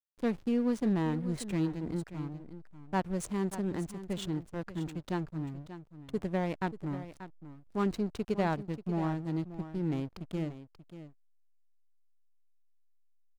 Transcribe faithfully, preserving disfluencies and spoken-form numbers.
Sir Hugh was a man who strained an income that was handsome and sufficient for a country gentleman, to the very utmost, wanting to get out of it more than it could be made to give.